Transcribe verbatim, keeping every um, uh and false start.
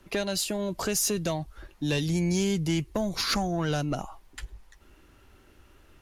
Incarnation précédent, la lignée des Panchen Lama.